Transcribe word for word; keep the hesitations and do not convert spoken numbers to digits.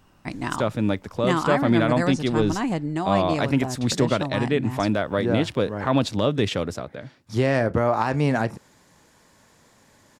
right now. Stuff in like the club now, stuff. I, I mean, I don't think it was. I had no uh, idea. I think it's we still got to edit it and find that right yeah, niche. But right. how much love they showed us out there. Yeah, bro. I mean, I. Th-